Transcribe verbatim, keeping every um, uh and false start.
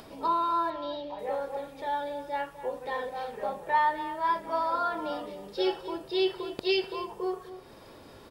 Oni potrčali, zachutali, popravili vagóny, tichu, tichu, tichu, tichu.